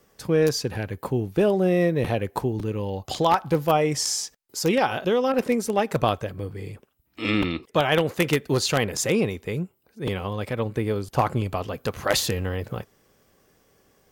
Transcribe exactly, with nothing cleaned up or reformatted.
twist. It had a cool villain. It had a cool little plot device. So yeah, there are a lot of things to like about that movie. Mm. But I don't think it was trying to say anything. You know, like I don't think it was talking about like depression or anything like that.